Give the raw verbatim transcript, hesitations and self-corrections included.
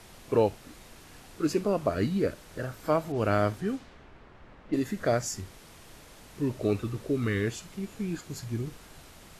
próprio. Por exemplo, a Bahia era favorável que ele ficasse, por conta do comércio que eles conseguiram